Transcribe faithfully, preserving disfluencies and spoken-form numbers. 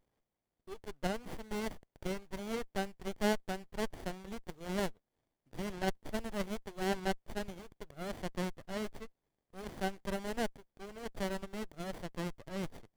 एक दंश में केंद्रीय तंत्रिका तंत्रक सम्मिलित होयब जे लक्षण रहित वा लक्षण युक्त भऽ सकैत अछि ओ संक्रमणक कोनो चरण में भऽ सकैत अछि।